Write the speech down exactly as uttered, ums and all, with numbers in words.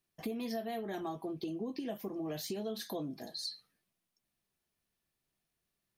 Té més a veure amb el contingut i la formulació dels contes.